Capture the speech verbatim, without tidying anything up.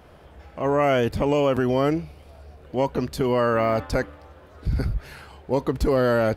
All right, hello everyone. Welcome to our uh, tech. welcome to our uh,